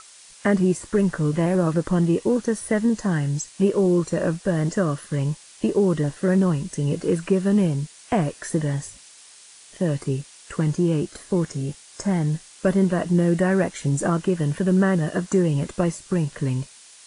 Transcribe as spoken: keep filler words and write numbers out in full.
And he sprinkled thereof upon the altar seven times. The altar of burnt offering, the order for anointing it is given in Exodus thirty, twenty-eight to forty, ten, but in that no directions are given for the manner of doing it by sprinkling.